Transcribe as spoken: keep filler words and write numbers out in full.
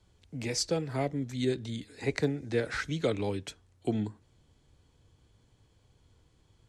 Gestern haben wir die Hecken der Schwiegerleut um